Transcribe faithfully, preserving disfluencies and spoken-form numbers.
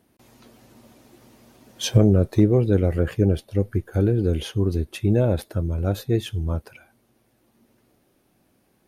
Son nativos de las regiones tropicales del sur de China hasta Malasia y Sumatra.